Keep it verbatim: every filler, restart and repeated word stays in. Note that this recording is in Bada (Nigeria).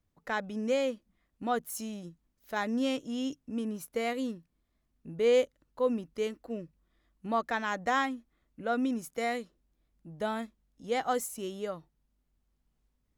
Kabinet moti famille i ministère be comité kun mo Canada lo ministère dan ye osiye.